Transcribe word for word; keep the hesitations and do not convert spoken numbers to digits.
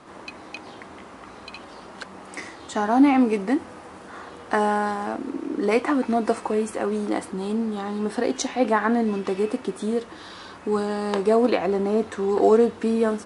شعرها ناعم جدا. آه لقيتها بتنضف كويس قوي الاسنان، يعني ما فرقتش حاجه عن المنتجات الكتير وجو الاعلانات واورال بي